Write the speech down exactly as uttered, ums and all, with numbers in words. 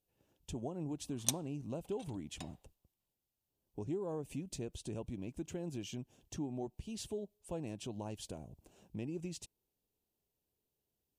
to one in which there's money left over each month? Well, here are a few tips to help you make the transition to a more peaceful financial lifestyle. Many of these tips